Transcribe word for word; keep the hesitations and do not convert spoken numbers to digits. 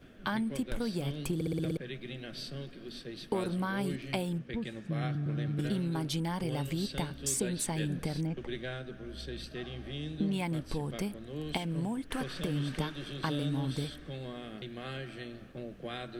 Antiproiettili. Ormai è impossibile immaginare la vita senza internet. Mia nipote è molto attenta alle mode.